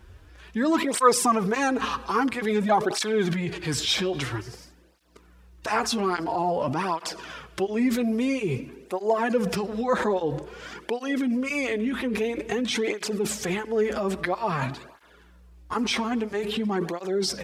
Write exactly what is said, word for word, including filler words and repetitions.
You're looking for a son of man. I'm giving you the opportunity to be his children. That's what I'm all about. Believe in me, the light of the world. Believe in me, and you can gain entry into the family of God. I'm trying to make you my brothers